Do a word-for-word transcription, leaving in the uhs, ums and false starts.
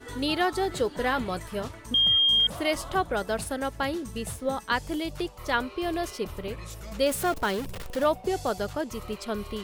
ନୀରଜ ଚୋପ୍ରା ମଧ୍ୟ ଶ୍ରେଷ୍ଠ ପ୍ରଦର୍ଶନ ପାଇଁ ବିଶ୍ୱ ଆଥଲେଟିକ୍ ଚାମ୍ପିଅନशिପ୍‌ରେ ଦେଶ ପାଇଁ ରୌପ୍ୟ ପଦକ ଜିତିଛନ୍ତି ।